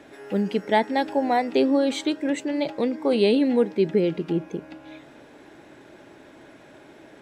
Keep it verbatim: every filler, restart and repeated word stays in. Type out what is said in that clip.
उनकी प्रार्थना को मानते हुए श्री कृष्ण ने उनको यही मूर्ति भेंट की थी।